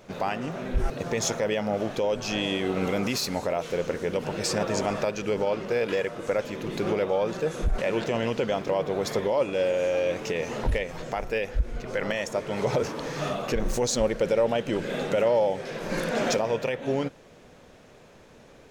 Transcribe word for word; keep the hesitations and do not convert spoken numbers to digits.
compagni e penso che abbiamo avuto oggi un grandissimo carattere, perché dopo che si è andati in svantaggio due volte le recuperati tutte e due le volte e all'ultimo minuto abbiamo trovato questo gol eh, che ok, a parte che per me è stato un gol che forse non ripeterò mai più, però ci ha dato tre punti.